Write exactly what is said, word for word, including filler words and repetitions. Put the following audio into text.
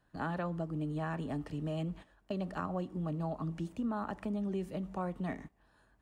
Ng araw bago nangyari ang krimen ay nag-away umano ang biktima at kanyang live-in partner.